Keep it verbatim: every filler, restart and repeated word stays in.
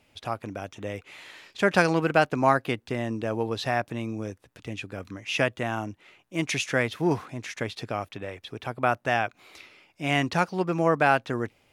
I was talking about today. Started talking a little bit about the market and uh, what was happening with the potential government shutdown, interest rates. Whew, interest rates took off today. So we'll talk about that and talk a little bit more about the re-